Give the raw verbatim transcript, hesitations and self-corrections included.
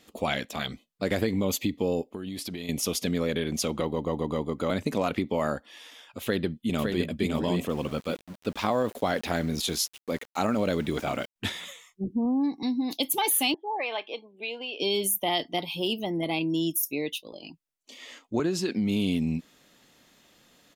quiet time. Like I think most people were used to being so stimulated and so go, go, go, go, go, go, go. And I think a lot of people are afraid to, you know, be, to, being alone be. for a little bit, but the power of quiet time is just like, I don't know what I would do without it. mm-hmm, mm-hmm. It's my sanctuary. Like it really is that, that haven that I need spiritually. What does it mean